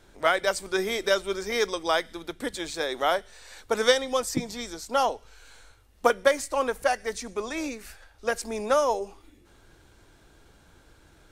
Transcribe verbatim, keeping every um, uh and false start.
right? That's what the head, that's what his head looked like, the, the picture shade, right? But have anyone seen Jesus? No. But based on the fact that you believe lets me know